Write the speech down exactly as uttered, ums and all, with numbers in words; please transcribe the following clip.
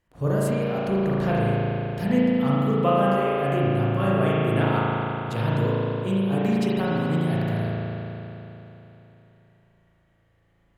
ᱯᱷᱚᱨᱟᱥᱤ ᱟᱛᱳ ᱴᱚᱴᱷᱟᱨᱮ ᱛᱷᱟᱹᱱᱤᱛ ᱟᱝᱜᱩᱨ ᱵᱟᱜᱟᱱ ᱨᱮ ᱟᱹᱰᱤ ᱱᱟᱯᱟᱭ ᱳᱣᱟᱭᱤᱱ ᱵᱮᱱᱟᱜᱼᱟ ᱡᱟᱦᱟᱸ ᱫᱚ ᱤᱧ ᱟᱹᱰᱤ ᱪᱮᱛᱟᱱ ᱢᱚᱱᱮᱧ ᱟᱴᱠᱟᱨᱟ ᱾